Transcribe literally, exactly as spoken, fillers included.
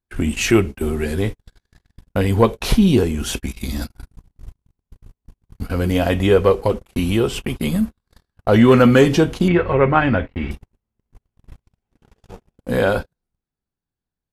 which we should do already. I mean, what key are you speaking in? You have any idea about what key you're speaking in? Are you in a major key or a minor key? Yeah.